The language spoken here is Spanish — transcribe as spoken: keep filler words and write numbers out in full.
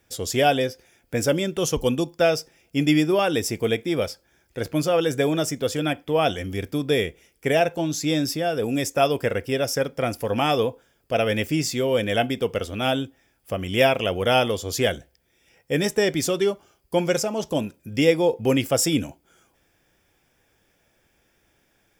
sociales, pensamientos o conductas individuales y colectivas, responsables de una situación actual en virtud de crear conciencia de un estado que requiera ser transformado para beneficio en el ámbito personal, familiar, laboral o social. En este episodio conversamos con Diego Bonifacino,